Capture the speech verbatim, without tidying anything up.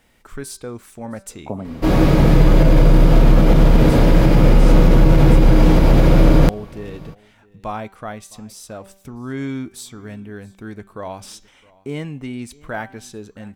Christoformity. Molded by Christ himself through surrender and through the cross. In these practices and